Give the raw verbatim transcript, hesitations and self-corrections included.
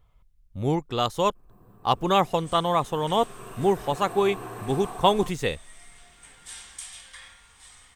মোৰ ক্লাছত আপোনাৰ সন্তানৰ আচৰণত মোৰ সঁচাকৈ বহুত খং উঠিছে।